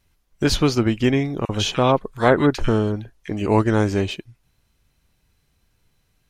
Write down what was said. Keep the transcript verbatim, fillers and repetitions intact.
This was the beginning of a sharp rightward turn in the organization.